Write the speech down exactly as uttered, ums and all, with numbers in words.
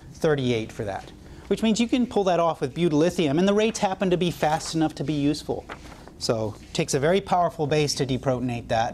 thirty-eight for that, which means you can pull that off with butyllithium, and the rates happen to be fast enough to be useful. So it takes a very powerful base to deprotonate that.